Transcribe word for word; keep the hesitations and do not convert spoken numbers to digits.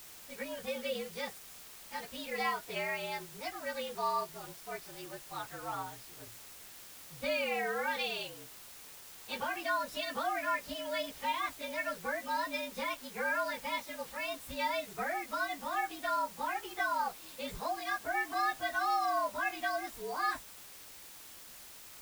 agree with Envy, who just kind of petered out there and never really involved, unfortunately, with Blocker Raj. She was there running. And Barbie Doll and Shannon Beauregard came away fast, and there goes Birdmont and Jackie Girl and Fashionable Francia. It's Birdmont and Barbie Doll. Barbie Doll is holding up Birdmont, but oh, Barbie Doll just lost